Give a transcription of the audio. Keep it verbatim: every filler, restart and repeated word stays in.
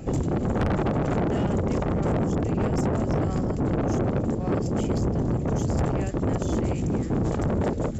Да, ты прав, что я сказала, то, что у вас чисто дружеские отношения.